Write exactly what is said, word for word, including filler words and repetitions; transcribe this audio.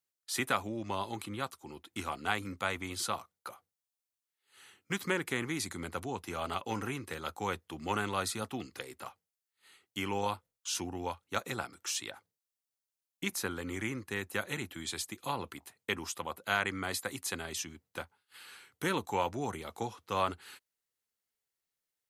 Sitä huumaa onkin jatkunut ihan näihin päiviin saakka. Nyt melkein viisikymmentävuotiaana on rinteellä koettu monenlaisia tunteita. Iloa, surua ja elämyksiä. Itselleni rinteet ja erityisesti alpit edustavat äärimmäistä itsenäisyyttä, pelkoa vuoria kohtaan